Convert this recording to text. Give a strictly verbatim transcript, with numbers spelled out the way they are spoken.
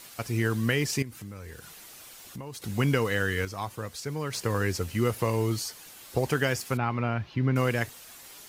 about to hear may seem familiar. Most window areas offer up similar stories of U F Os, poltergeist phenomena, humanoid activity,